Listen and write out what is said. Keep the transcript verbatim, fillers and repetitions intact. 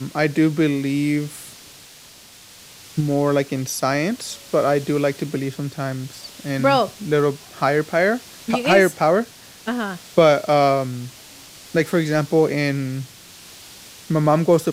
I do believe more like in science, but I do like to believe sometimes in Bro. little higher power, h- higher power. Uh huh. But um, like for example, in my mom goes to